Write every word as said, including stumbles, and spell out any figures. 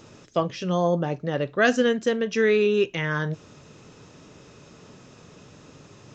functional magnetic resonance imagery and